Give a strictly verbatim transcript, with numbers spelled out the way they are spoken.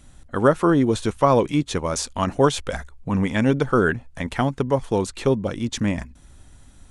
A referee was to follow each of us on horseback when we entered the herd and count the buffaloes killed by each man.